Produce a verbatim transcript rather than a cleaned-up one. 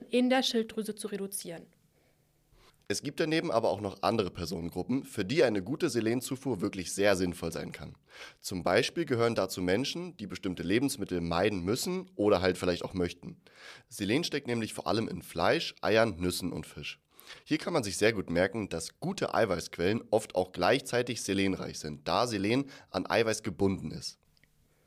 in der Schilddrüse zu reduzieren. Es gibt daneben aber auch noch andere Personengruppen, für die eine gute Selenzufuhr wirklich sehr sinnvoll sein kann. Zum Beispiel gehören dazu Menschen, die bestimmte Lebensmittel meiden müssen oder halt vielleicht auch möchten. Selen steckt nämlich vor allem in Fleisch, Eiern, Nüssen und Fisch. Hier kann man sich sehr gut merken, dass gute Eiweißquellen oft auch gleichzeitig selenreich sind, da Selen an Eiweiß gebunden ist.